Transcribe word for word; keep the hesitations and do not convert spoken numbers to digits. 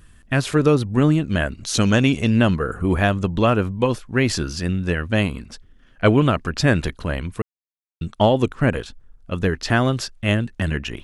As for those brilliant men, so many in number, who have the blood of both races in their veins, I will not pretend to claim for all the credit of their talent and energy.